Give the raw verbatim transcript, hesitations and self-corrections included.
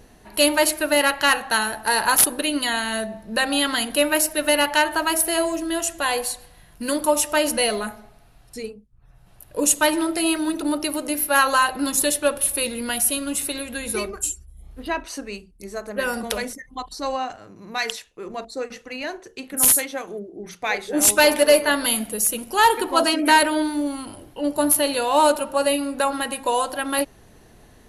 Quem vai escrever a carta, a, a sobrinha da minha mãe, quem vai escrever a carta vai ser os meus pais, nunca os pais dela. Sim. Os pais não têm muito motivo de falar nos seus próprios filhos, mas sim nos filhos dos Sim, outros. já percebi, exatamente. Pronto. Convém ser uma pessoa mais, uma pessoa experiente e que não seja o- os pais, Os os pais outros diretamente, sim. Claro que que podem consiga. dar um, um conselho ou outro, podem dar uma dica ou outra, mas